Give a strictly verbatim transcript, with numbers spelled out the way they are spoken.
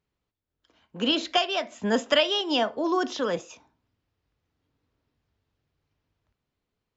Гришковец, настроение улучшилось.